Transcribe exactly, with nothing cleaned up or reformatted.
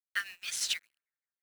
A mystery.